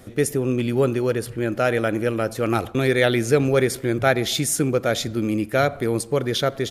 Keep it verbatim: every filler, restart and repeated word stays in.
Peste un milion de ore suplimentare la nivel național. Noi realizăm ore suplimentare și sâmbătă și duminica, pe un spor de șaptezeci